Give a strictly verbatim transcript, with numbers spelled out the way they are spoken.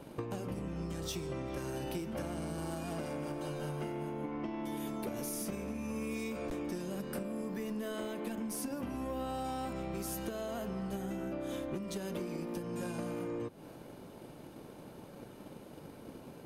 agungnya cinta kita. Kasih telah ku binakan sebuah istana menjadi tanda